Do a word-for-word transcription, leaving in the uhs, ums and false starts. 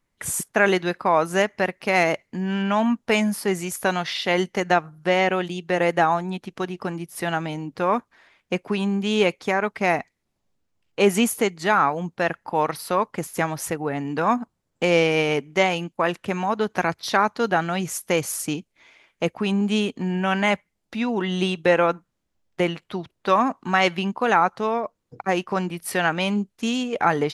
tra le due cose perché non penso esistano scelte davvero libere da ogni tipo di condizionamento e quindi è chiaro che esiste già un percorso che stiamo seguendo ed è in qualche modo tracciato da noi stessi e quindi non è più libero del tutto, ma è vincolato ai condizionamenti, alle